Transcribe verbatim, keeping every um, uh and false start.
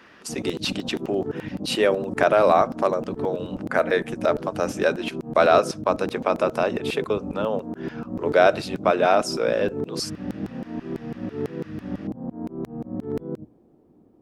o seguinte, que tipo, tinha um cara lá falando com um cara que tá fantasiado de palhaço, patati patatá, e ele chegou, não, lugares de palhaço é nos